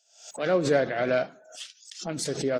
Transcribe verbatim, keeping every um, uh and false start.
ولو زاد على خمسة